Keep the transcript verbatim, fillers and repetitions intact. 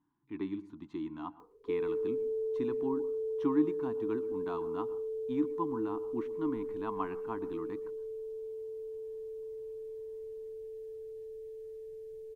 ഇടയിൽ സ്ഥിതി ചെയ്യുന്ന കേരളത്തിൽ ചിലപ്പോൾ ചുഴലിക്കാറ്റുകൾ ഉണ്ടാവുന്ന ഈർപ്പമുള്ള ഉഷ്ണമേഖല മഴക്കാടുകളുടെ